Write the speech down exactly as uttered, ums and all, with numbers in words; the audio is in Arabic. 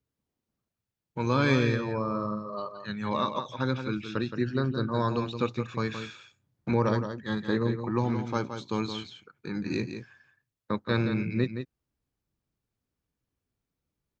والله هو يعني هو أقوى حاجة في الفريق كليفلاند إن هو عندهم ستارتنج فايف مرعب، يعني تقريبا كلهم من فايف ستارز في ال إن بي إيه. لو كان نيك